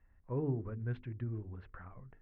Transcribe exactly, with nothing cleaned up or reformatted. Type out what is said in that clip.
Oh, but Mister Doodle was proud.